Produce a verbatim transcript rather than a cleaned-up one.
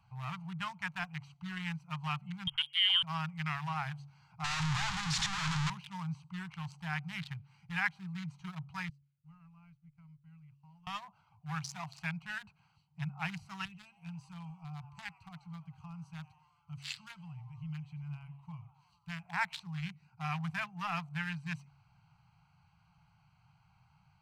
love. We don't get that experience of love even on in our lives. Um, that leads to an emotional and spiritual stagnation. It actually leads to a place where our lives become fairly hollow or self-centered and isolated. And so uh, Peck talks about the concept of shriveling that he mentioned in that quote. That actually, uh, without love, there is this